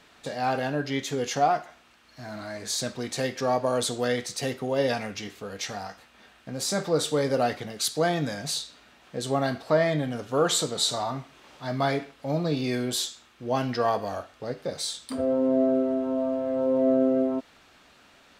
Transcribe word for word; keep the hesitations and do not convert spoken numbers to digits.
to add energy to a track, and I simply take drawbars away to take away energy for a track. And the simplest way that I can explain this is when I'm playing in the verse of a song, I might only use one drawbar, like this.